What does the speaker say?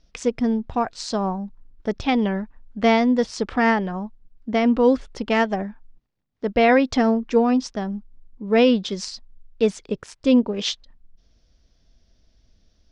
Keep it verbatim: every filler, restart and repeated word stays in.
Mexican part song, the tenor, then the soprano, then both together. The baritone joins them, rages, is extinguished.